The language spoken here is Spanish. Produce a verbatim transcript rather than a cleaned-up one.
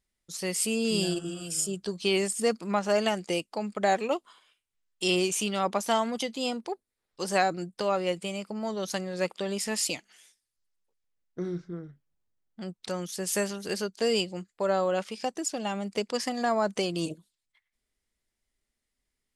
No sé si, si Claro. tú quieres de- más adelante comprarlo, eh, si no ha pasado mucho tiempo, o sea, todavía tiene como dos años de actualización. Ujú. Entonces, eso, eso te digo. Por ahora, fíjate solamente pues en la batería.